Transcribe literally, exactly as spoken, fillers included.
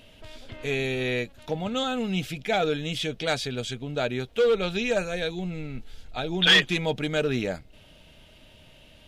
Eh, como no han unificado el inicio de clase en los secundarios, todos los días hay algún algún sí. último primer día.